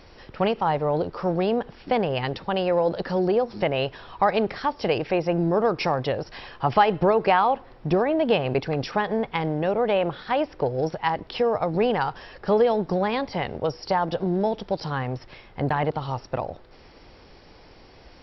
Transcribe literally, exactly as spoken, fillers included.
twenty-five-year-old Kareem Finney and twenty-year-old Khalil Finney are in custody facing murder charges. A fight broke out during the game between Trenton and Notre Dame high schools at Cure Arena. Khalil Glanton was stabbed multiple times and died at the hospital.